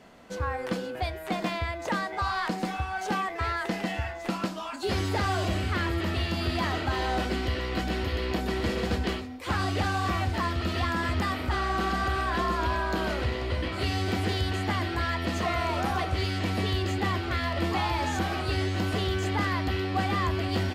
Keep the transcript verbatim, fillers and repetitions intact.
Charlie, Vincent, and John Locke. John Locke. You don't have to be alone. Call your puppy on the phone. You can teach them lots of tricks, like you can teach them how to fish. You can teach them whatever you